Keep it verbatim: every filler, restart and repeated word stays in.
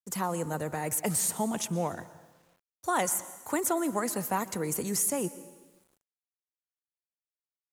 Italian leather bags, and so much more. Plus, Quince only works with factories that use safe,